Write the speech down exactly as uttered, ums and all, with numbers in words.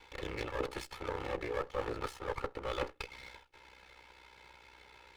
اليمين ارتست في الأغنية دي وتلاحظ بس لو خدت بالك